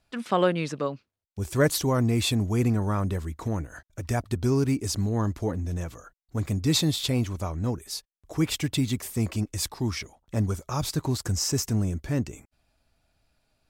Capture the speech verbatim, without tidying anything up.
and follow Newsable. With threats to our nation waiting around every corner, adaptability is more important than ever. When conditions change without notice, quick strategic thinking is crucial. And with obstacles consistently impending,